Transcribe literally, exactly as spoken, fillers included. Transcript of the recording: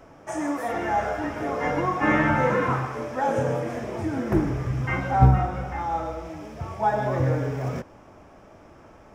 one way or the other.